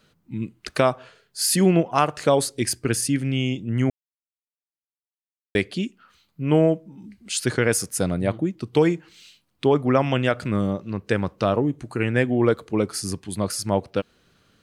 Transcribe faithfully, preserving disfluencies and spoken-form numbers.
м- така силно артхаус, експресивни ню пеки, но ще се хареса цена някой. Та той, той е голям маняк на, на тема Таро и покрай него лека по лека се запознах с малко Таро.